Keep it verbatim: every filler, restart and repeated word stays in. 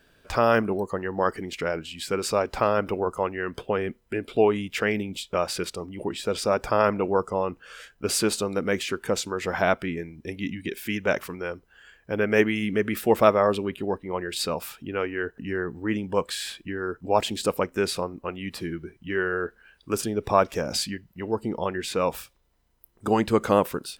time to work on your marketing strategy. You set aside time to work on your employee employee training uh, system. You, you set aside time to work on the system that makes your customers are happy and, and get you get feedback from them. And then maybe maybe four or five hours a week you're working on yourself. You know, you're you're reading books, you're watching stuff like this on, on YouTube, you're listening to podcasts, you're you're working on yourself, going to a conference.